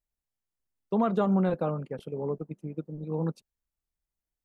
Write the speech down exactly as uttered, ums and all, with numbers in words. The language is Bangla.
তোমার জন্মনের কারণ কি আসলে বলো তো? পৃথিবীতে তুমি কি কখনো